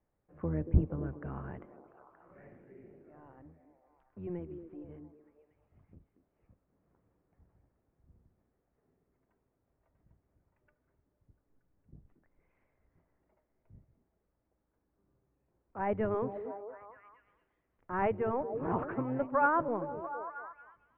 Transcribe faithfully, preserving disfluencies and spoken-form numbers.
for a people of God. God. You may be seated. I don't, I don't welcome the problem.